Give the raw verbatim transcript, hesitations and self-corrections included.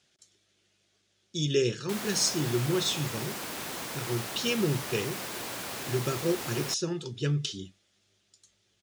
Il est remplacé le mois suivant par un Piémontais, le baron Alexandre Bianchi.